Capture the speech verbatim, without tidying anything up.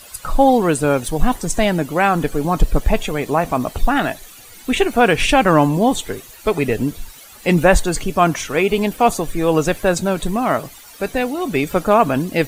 Coal reserves will have to stay in the ground if we want to perpetuate life on the planet. We should have heard a shudder on Wall Street, but we didn't. Investors keep on trading in fossil fuel as if there's no tomorrow, but there will be for carbon if